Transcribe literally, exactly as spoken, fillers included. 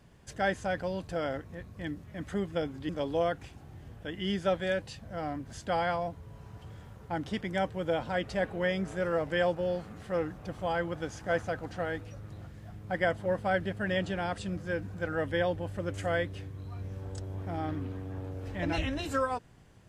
SkyCycle to im improve the, the look, the ease of it, um, the style. I'm keeping up with the high-tech wings that are available for to fly with the SkyCycle trike. I got four or five different engine options that, that are available for the trike. Um, and, and, and these are all